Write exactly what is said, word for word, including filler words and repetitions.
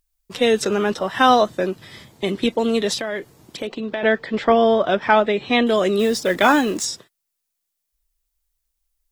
kids and the mental health, and, and people need to start taking better control of how they handle and use their guns.